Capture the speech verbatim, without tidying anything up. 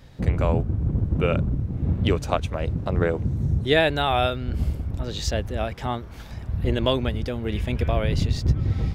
Can goal, but your touch, mate, unreal. Yeah, no, um, as I just said, I can't. In the moment, you don't really think about it. It's just